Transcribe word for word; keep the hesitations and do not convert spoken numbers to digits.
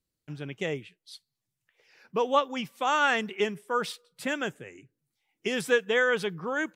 and occasions. But what we find in First Timothy is that there is a group